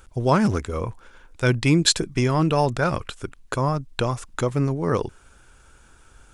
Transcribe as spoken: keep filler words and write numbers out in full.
A while ago thou deemedst it beyond all doubt that God doth govern the world.